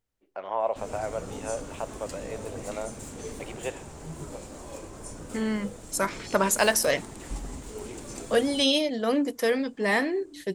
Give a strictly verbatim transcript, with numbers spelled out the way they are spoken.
انا هعرف اتعامل بيها لحد ما ابقى قادر ان انا اجيب غيرها. بس امم صح. طب هسألك سؤال. قولي. قولي long term plan في